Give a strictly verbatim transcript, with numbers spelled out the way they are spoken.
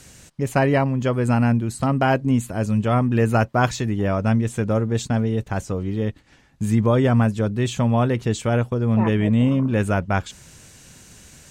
یه سری هم اونجا بزنن دوستان، بد نیست، از اونجا هم لذت بخش دیگه، آدم یه صدا رو بشنوه، یه تصاویر زیبایی هم از جاده شمال کشور خودمون ببینیم، لذت بخش.